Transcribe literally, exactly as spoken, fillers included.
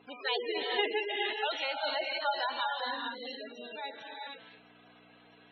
Okay, so let's see how that happens.